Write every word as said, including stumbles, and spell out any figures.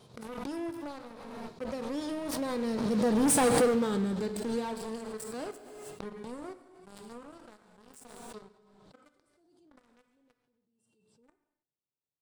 reduce manner, with the reuse manner, with the recycle manner, the three R's we have discussed: reduce, reuse, and recycle.